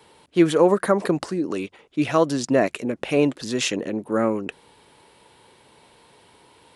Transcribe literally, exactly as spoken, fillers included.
He was overcome completely. He held his neck in a pained position and groaned.